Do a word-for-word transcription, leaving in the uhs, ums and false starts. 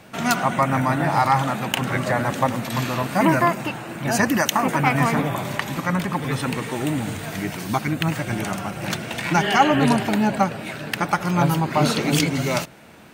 apa namanya arahan ataupun rencana P A N untuk mendorong kader, ya saya tidak tahu kadernya siapa. Itu kan nanti keputusan ketua umum, gitu. Bahkan itu nanti akan dirapatkan. Nah kalau memang ternyata katakanlah nama Pak ini juga